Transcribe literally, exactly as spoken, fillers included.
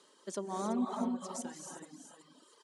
There's a long pause of silence.